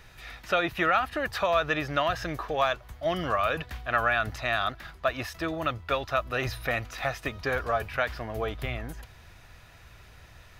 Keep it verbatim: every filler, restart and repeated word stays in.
So if you're after a tyre that is nice and quiet on road and around town, but you still want to belt up these fantastic dirt road tracks on the weekends,